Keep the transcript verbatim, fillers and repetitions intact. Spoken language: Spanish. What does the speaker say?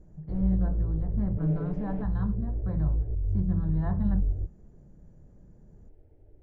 eh, lo atribuye a que de pronto no sea tan amplia, pero sí se me olvida que en la